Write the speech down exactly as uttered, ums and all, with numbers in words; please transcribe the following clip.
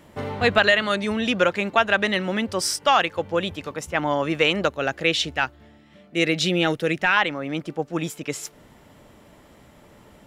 Poi parleremo di un libro che inquadra bene il momento storico-politico che stiamo vivendo, con la crescita dei regimi autoritari, movimenti populisti che